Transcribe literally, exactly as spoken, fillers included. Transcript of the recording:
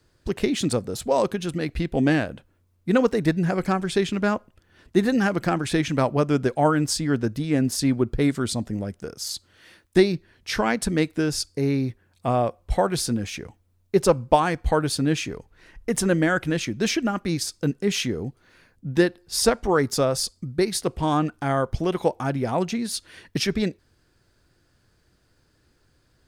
Implications of this? Well, it could just make people mad. You know what they didn't have a conversation about? They didn't have a conversation about whether the R N C or the D N C would pay for something like this. They tried to make this a uh, partisan issue. It's a bipartisan issue. It's an American issue. This should not be an issue that separates us based upon our political ideologies. It should be an